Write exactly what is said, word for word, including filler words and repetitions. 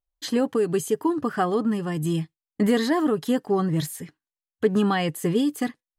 шлепаю босиком по холодной воде, держа в руке конверсы. Поднимается ветер,